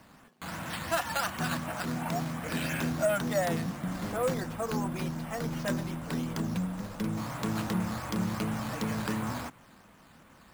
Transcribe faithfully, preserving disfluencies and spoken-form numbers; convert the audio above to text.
Okay, so your total will be ten seventy-three.